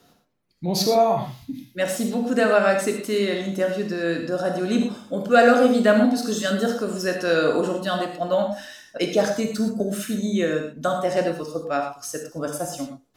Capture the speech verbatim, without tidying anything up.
Bonsoir. Merci beaucoup d'avoir accepté l'interview de, de Radio Libre. On peut alors évidemment, puisque je viens de dire que vous êtes aujourd'hui indépendant, écarter tout conflit d'intérêt de votre part pour cette conversation.